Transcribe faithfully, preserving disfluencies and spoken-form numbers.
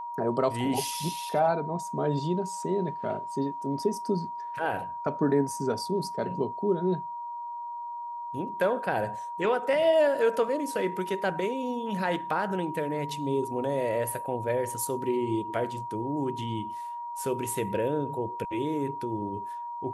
Aí o Brawl ficou louco de Vixe. cara. Nossa, imagina a cena, cara. Você- não sei se tu Cara, tá por dentro desses assuntos, cara. Que loucura, né? então, cara, eu até eu tô vendo isso aí porque tá bem hypado na internet mesmo, né? Essa conversa sobre partitude, sobre ser branco ou preto.